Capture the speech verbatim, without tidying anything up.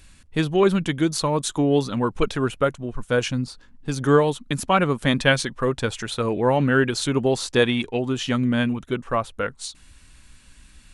His boys went to good solid schools and were put to respectable professions. His girls, in spite of a fantastic protest or so, were all married to suitable, steady, oldish young men with good prospects.